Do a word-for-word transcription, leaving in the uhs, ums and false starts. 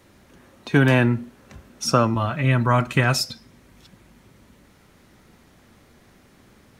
tune in some uh, A M broadcast.